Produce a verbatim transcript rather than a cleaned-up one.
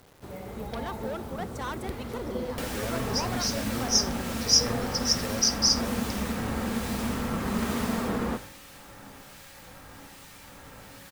இப்போலாம் ஃபோன் கூட சார்ஜர் விக்கிறது இல்லையா?